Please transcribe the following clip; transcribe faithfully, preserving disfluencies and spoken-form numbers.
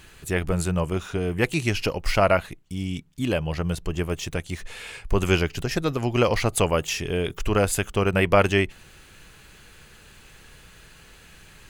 stacjach benzynowych. W jakich jeszcze obszarach i ile możemy spodziewać się takich podwyżek? Czy to się da w ogóle oszacować? Które sektory najbardziej